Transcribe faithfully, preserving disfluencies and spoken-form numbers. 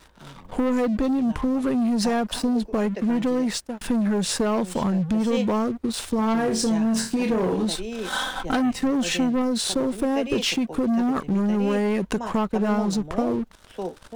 who had been improving his absence by greedily stuffing herself on beetle bugs, flies, and mosquitoes, until she was so fat that she could not run away at the crocodile's approach.